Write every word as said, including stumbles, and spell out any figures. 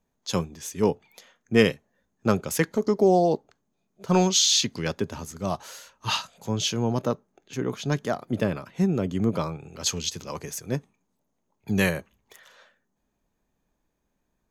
ちゃうんですよ。で、なんかせっかくこう楽しくやってたはずが、あ、今週もまた収録しなきゃみたいな変な義務感が生じてたわけですよね。で、